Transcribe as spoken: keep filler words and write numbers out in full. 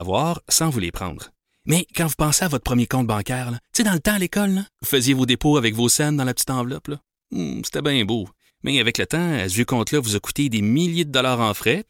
avoir sans vous les prendre. Mais quand vous pensez à votre premier compte bancaire, tu sais, dans le temps à l'école, là, vous faisiez vos dépôts avec vos scènes dans la petite enveloppe. Là. Hum, c'était bien beau. Mais avec le temps, ce vieux compte-là vous a coûté des milliers de dollars en frais,